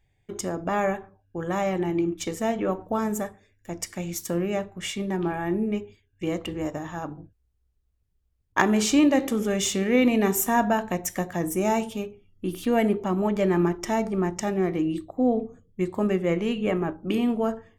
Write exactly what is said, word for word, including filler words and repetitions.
wa bara Ulaya na ni mchezaji wa kwanza katika historia kushinda mara nne viatu vya dhahabu. Ameshinda tuzo ishirini na saba katika kazi yake, ikiwa ni pamoja na mataji matano ya ligi kuu, vikombe vya ligi ya mabingwa